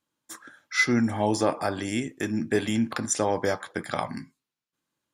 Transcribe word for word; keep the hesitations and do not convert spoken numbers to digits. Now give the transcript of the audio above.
Schönhauser Allee in Berlin-Prenzlauer Berg begraben.